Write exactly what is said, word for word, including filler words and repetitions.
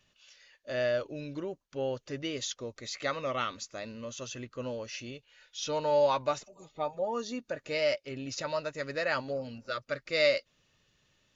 eh, un gruppo tedesco che si chiamano Rammstein, non so se li conosci, sono abbastanza famosi perché eh, li siamo andati a vedere a Monza, perché